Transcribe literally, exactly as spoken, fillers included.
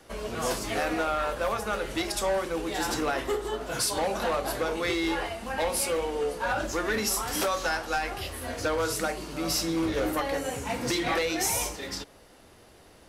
And uh, that was not a big tour, you know, we just did like small clubs, but we also, we really felt that like there was like B C, a fucking big bass.